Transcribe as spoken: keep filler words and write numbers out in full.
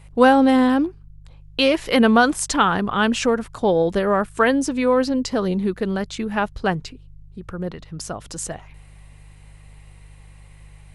Well, ma'am, if in a month's time I'm short of coal, there are friends of yours in Tilling who can let you have plenty, he permitted himself to say.